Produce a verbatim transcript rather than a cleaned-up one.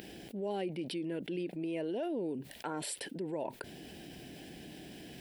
"Why did you not leave me alone?" asked the rock.